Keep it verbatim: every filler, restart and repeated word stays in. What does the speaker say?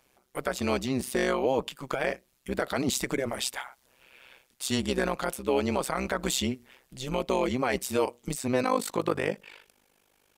私の人生を大きく変え、豊かにしてくれました。地域での活動にも参画し、地元を今一度見つめ直すことで、